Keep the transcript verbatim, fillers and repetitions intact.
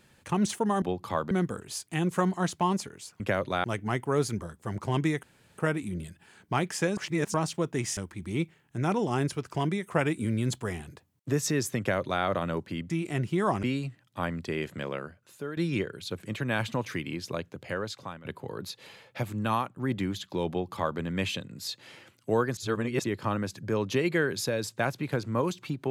comes from our Carbon members and from our sponsors, Out Loud, like Mike Rosenberg from Columbia Credit Union. Mike says they trust what they say O P B, and that aligns with Columbia Credit Union's brand. This is Think Out Loud on O P B, and here on B, I'm Dave Miller. thirty years of international treaties like the Paris Climate Accords have not reduced global carbon emissions. Oregon conservative economist Bill Jager says that's because most people